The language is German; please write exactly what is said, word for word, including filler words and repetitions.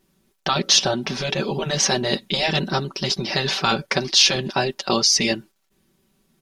Deutschland würde ohne seine ehrenamtlichen Helfer ganz schön alt aussehen.